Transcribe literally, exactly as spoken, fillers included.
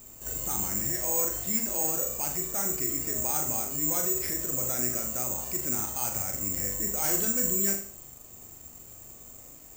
सामान्य है और चीन और पाकिस्तान के इसे बार बार विवादित क्षेत्र बताने का दावा कितना आधारहीन है। इस आयोजन में दुनिया